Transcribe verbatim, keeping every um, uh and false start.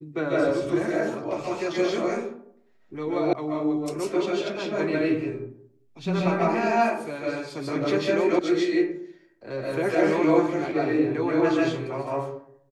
بس بصدور فراخ واحط فيها شويه، اللي هو او او لو تبقى شبه البانيه كده، عشان انا بعملها في سندوتشات اللي هو مش ايه، آه، فراخ اللي هو اللي هو الفراخ العادية اللي هو المشوي اللي تعرفه.